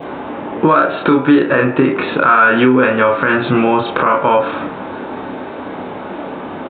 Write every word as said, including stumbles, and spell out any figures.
What stupid antics are you and your friends most proud of?